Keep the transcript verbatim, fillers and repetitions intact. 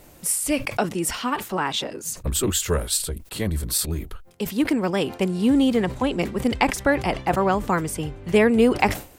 Sick of these hot flashes. I'm so stressed, I can't even sleep. If you can relate, then you need an appointment with an expert at Everwell Pharmacy. Their new ex-